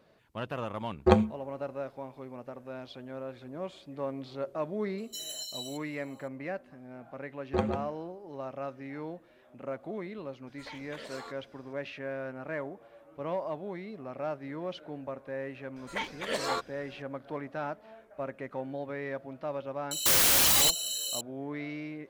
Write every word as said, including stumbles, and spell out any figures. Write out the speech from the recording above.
Bona tarda, Ramon. Hola, bona tarda, Juanjo, i bona tarda, senyores i senyors. Doncs avui, avui hem canviat. Per regla general, la ràdio recull les notícies que es produeixen arreu, però avui la ràdio es converteix en notícies, es converteix en actualitat, perquè, com molt bé apuntaves abans, avui